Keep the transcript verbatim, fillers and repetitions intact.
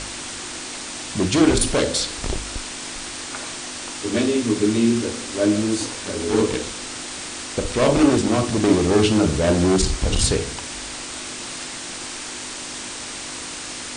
With due respect to many who believe that values have eroded, the problem is not with the erosion of values per se.